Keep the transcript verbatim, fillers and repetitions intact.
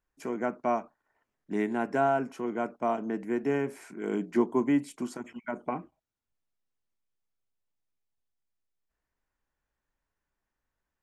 Tu ne regardes pas les Nadal, tu ne regardes pas Medvedev, euh, Djokovic, tout ça, tu ne regardes pas?